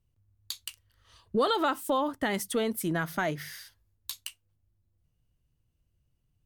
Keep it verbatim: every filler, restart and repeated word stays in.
one over four times twenty na five.